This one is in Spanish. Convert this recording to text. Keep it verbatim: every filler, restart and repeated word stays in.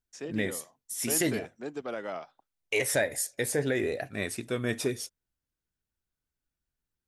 ¿Serio? Nes- sí, Vente, señor. vente para acá. Esa es, esa es la idea. Necesito me eches